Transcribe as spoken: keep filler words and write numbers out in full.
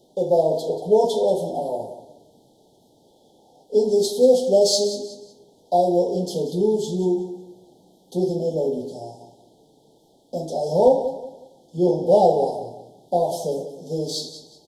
about a quarter of an hour. In this first lesson, I will introduce you to the melodica, and I hope you'll buy one after this